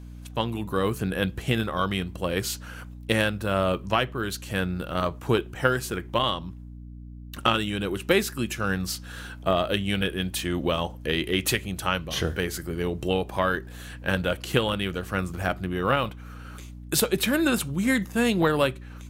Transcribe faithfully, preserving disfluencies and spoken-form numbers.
fungal growth and, and pin an army in place. And uh, Vipers can uh, put Parasitic Bomb on a unit, which basically turns uh, a unit into, well, a, a ticking time bomb. Sure. Basically, they will blow apart and uh, kill any of their friends that happen to be around. So it turned into this weird thing where, like,